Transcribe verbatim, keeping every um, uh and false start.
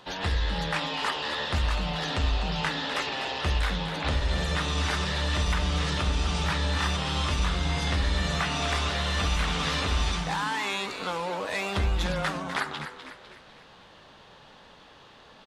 I ain't no angel.